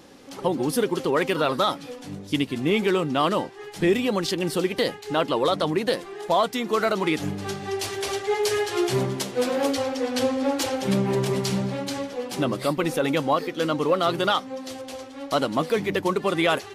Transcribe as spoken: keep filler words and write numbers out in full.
அவங்க உசுரை கொடுத்து உழைக்கிறதால தான் இன்னைக்கு நீங்களும் நானும் பெரிய மனுஷங்கன்னு சொல்லிக்கிட்டு நாட்டுல உலாத்த முடியுது, பார்ட்டியும் கொண்டாட முடியுது. நம்ம கம்பெனி சேலைங்க மார்க்கெட்ல நம்பர் ஒன் ஆகுதுன்னா அத மக்கள் கிட்ட கொண்டு போறது யாரு?